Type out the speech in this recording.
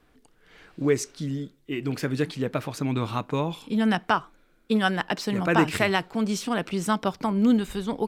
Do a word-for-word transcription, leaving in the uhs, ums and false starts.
Ou est-ce qu'il... Et donc ça veut dire qu'il n'y a pas forcément de rapport ? Il n'y en a pas. Il n'y en a absolument pas. pas. C'est la condition la plus importante. Nous ne faisons